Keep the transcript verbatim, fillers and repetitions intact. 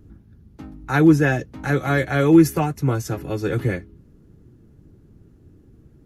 I was at, I, I, I always thought to myself, I was like, okay,